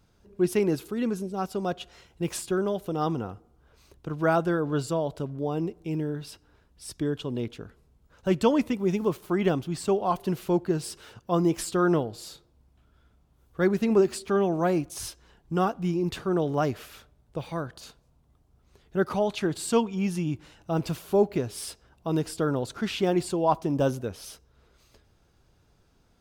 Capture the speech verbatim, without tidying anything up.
What he's saying is freedom is not so much an external phenomena, but rather a result of one inner spiritual nature. Like, don't we think, when we think about freedoms, we so often focus on the externals, right? We think about external rights, not the internal life, the heart. In our culture, it's so easy um, to focus on the externals. Christianity so often does this.